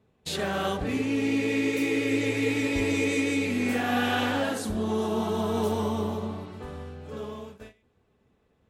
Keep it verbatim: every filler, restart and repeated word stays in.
Shall be as one.